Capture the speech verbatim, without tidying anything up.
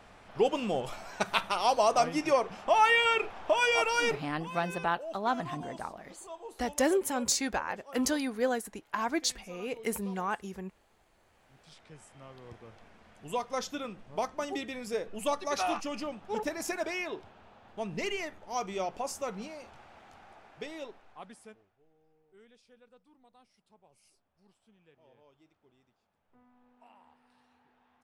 Robin mu? Ama adam gidiyor. Hayır, hayır, hayır. Hand runs about eleven hundred dollars. That doesn't sound too bad until you realize that the average pay is not even. Uzaklaştırın. Bakmayın birbirinize. Uzaklaştır çocuğum. İtelesene Bale. Lan nereye abi ya? Paslar niye? Bale. Abi sen öyle şeylerde durmadan şuta bas. Vursun ileriye. Aa, yedik golü yedik.